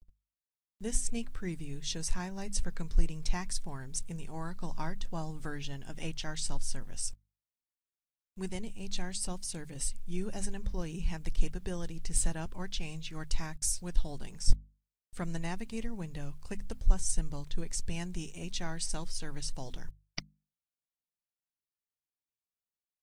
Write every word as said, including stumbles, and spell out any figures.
This sneak preview shows highlights for completing tax forms in the Oracle R twelve version of H R Self-Service. Within H R Self-Service, you as an employee have the capability to set up or change your tax withholdings. From the Navigator window, click the plus symbol to expand the H R Self-Service folder.